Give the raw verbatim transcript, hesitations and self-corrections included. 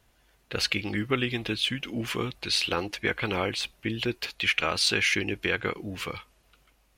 Das gegenüberliegende Südufer des Landwehrkanals bildet die Straße Schöneberger Ufer.